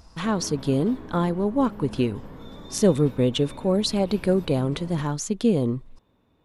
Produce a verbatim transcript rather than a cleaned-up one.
House again, I will walk with you. Silverbridge, of course, had to go down to the house again.